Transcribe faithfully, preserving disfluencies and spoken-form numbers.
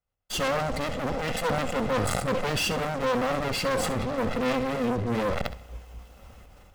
Zahlen geht in etwa mit der Verbesserung der landwirtschaftlichen Erträge einher.